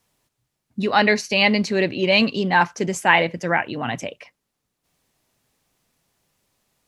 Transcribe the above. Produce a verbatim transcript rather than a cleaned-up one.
you understand intuitive eating enough to decide if it's a route you want to take.